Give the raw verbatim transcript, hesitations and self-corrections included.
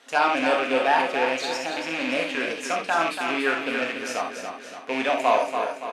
time and never go back to it. It's just kind of human nature that sometimes we are committed to something, but we don't follow through.